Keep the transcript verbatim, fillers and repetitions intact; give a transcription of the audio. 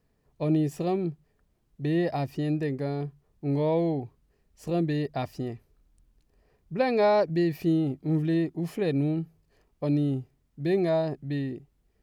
Ɔni sɔram bee afin deŋga ŋgɔu sɔram bee afin bləŋa bee fi mvile uflɛnu ɔni beŋa bee.